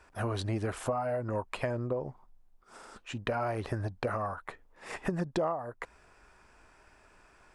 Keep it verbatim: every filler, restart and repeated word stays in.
There was neither fire nor candle. She died in the dark, in the dark.